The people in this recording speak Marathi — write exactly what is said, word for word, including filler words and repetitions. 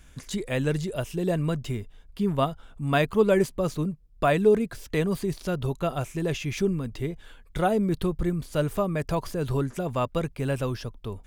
ची ॲलर्जी असलेल्यांमध्ये किंवा मॅक्रोलाइड्सपासून पायलोरिक स्टेनोसिसचा धोका असलेल्या शिशूंमध्ये ट्रायमिथोप्रिम सल्फामेथॉक्सॅझोलचा वापर केला जाऊ शकतो.